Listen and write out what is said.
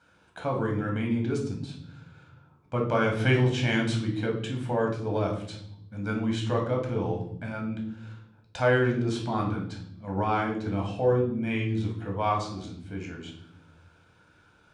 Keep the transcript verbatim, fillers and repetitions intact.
covering the remaining distance. But by a fatal chance, we kept too far to the left, and then we struck uphill and, tired and despondent, arrived in a horrid maze of crevasses and fissures.